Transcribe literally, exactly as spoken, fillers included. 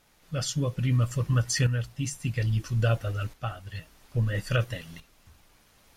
La sua prima formazione artistica gli fu data dal padre, come ai fratelli.